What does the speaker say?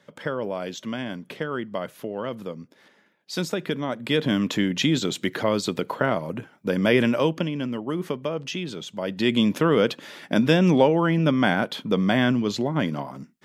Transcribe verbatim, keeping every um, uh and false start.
a paralyzed man carried by four of them. Since they could not get him to Jesus because of the crowd, they made an opening in the roof above Jesus by digging through it, and then lowering the mat the man was lying on.